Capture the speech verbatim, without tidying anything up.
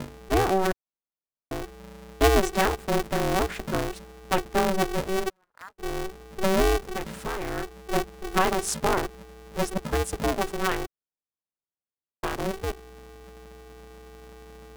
There are, it is doubtful if their worshippers, like those of the age of Apple, believed that fire, the vital spark, was the principle of life.